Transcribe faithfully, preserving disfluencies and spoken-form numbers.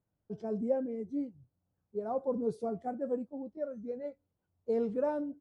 alcaldía de Medellín, liderado por nuestro alcalde Federico Gutiérrez, viene el gran